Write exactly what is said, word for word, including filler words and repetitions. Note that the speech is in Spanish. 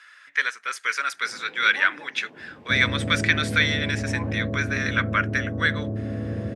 De las otras personas, pues eso ayudaría mucho. O digamos pues que no estoy en ese sentido pues de la parte del juego,